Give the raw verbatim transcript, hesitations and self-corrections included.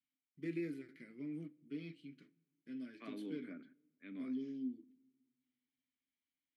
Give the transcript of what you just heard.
Beleza, cara. Vamos bem aqui, então. É nóis. Falou, tô te esperando. Cara. É nóis. Falou.